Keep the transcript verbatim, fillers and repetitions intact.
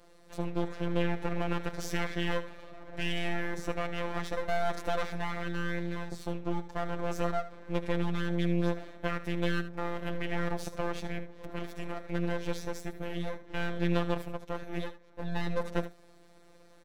فندق حماية المناطق السياحية بسبعمائة وعشرة اقترحنا على الصندوق على الوزارة مكاننا من اعتماد المليار وستة وعشرين ألف دينار من جلسة استثنائية للنظر في النقطة هذه النقطة